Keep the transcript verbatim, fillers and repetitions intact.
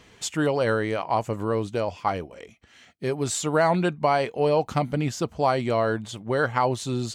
industrial area off of Rosedale Highway. It was surrounded by oil company supply yards, warehouses,